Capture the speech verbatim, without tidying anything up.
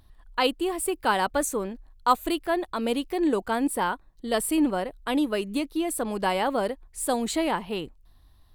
ऐतिहासिक काळापासून African American लोकांचा लसींवर आणि वैद्यकीय समुदायावर संशय आहे.